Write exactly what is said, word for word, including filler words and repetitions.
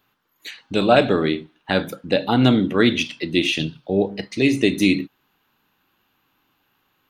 The library have the unabridged edition, or at least they did.